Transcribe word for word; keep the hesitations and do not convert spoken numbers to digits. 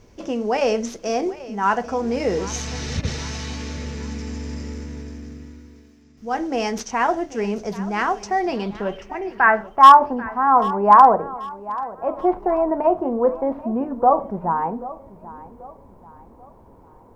Making waves in nautical news. One man's childhood dream is now turning into a twenty-five thousand pound reality. It's history in the making with this new boat design.